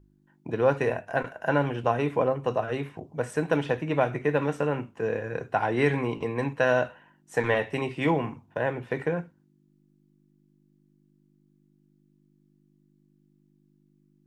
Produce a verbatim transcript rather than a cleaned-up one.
دلوقتي انا انا مش ضعيف ولا انت ضعيف، بس انت مش هتيجي بعد كده مثلا ت- تعايرني ان انت سمعتني في يوم، فاهم الفكرة؟